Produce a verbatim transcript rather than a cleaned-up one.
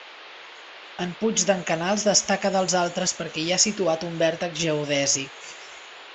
En Puig d'en Canals destaca dels altres perquè hi ha situat un vèrtex geodèsic.